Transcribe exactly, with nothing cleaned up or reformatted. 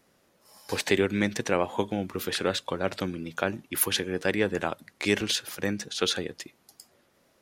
Posteriormente trabajó como profesora escolar dominical y fue secretaria de la Girls' Friend's Society.